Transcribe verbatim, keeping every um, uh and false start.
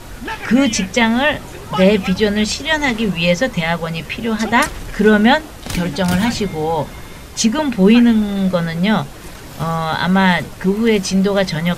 그 직장을 내 비전을 실현하기 위해서 대학원이 필요하다? 그러면 결정을 하시고, 지금 보이는 거는요, 어, 아마 그 후에 진도가 전혀